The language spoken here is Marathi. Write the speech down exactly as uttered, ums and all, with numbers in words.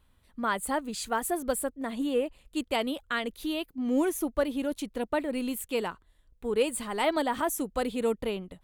माझा विश्वासच बसत नाहीये की त्यांनी आणखी एक मूळ सुपरहिरो चित्रपट रिलीज केला. पुरे झालाय मला हा सुपरहिरो ट्रेंड.